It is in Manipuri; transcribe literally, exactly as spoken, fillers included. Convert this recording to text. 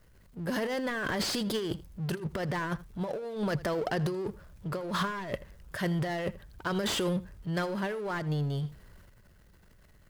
ꯘꯔꯥꯅꯥ ꯑꯁꯤꯒꯤ ꯙ꯭ꯔꯨꯄꯗ ꯃꯑꯣꯡ ꯃꯇꯧ ꯑꯗꯨ ꯒꯧꯍꯥꯔ, ꯈꯟꯗꯔ ꯑꯃꯁꯨꯡ ꯅꯧꯍꯔꯋꯥꯅꯤꯅꯤ꯫